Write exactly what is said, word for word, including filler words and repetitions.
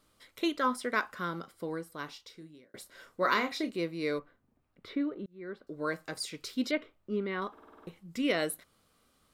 katedoster.com forward slash two years, where I actually give you two years worth of strategic email ideas